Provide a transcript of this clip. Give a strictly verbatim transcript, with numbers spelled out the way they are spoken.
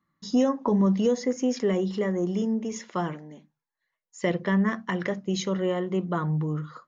Eligió como diócesis la isla de Lindisfarne, cercana al castillo real de Bamburgh.